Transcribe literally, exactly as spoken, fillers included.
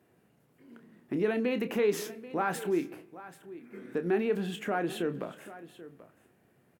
And yet I made the case last week that many of us try to serve both.